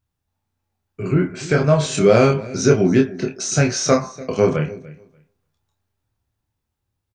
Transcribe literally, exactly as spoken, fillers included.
Rue Fernand Sueur, zéro huit, cinq cents Revin